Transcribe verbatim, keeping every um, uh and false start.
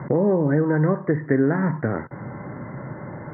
Oh, è una notte stellata!